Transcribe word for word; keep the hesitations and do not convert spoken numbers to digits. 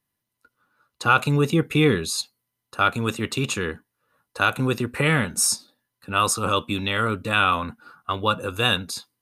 Talking with your peers, talking with your teacher, talking with your parents can also help you narrow down on what event